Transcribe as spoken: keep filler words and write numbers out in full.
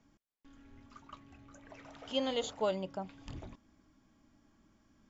кинули школьника